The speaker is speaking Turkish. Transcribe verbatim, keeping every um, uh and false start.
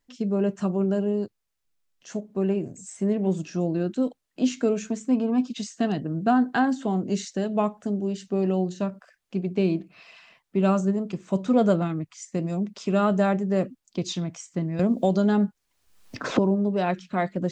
ki böyle tavırları çok böyle sinir bozucu oluyordu. İş görüşmesine girmek hiç istemedim. Ben en son işte baktım bu iş böyle olacak gibi değil. Biraz dedim ki fatura da vermek istemiyorum. Kira derdi de geçirmek istemiyorum. O dönem sorunlu bir erkek arkadaşım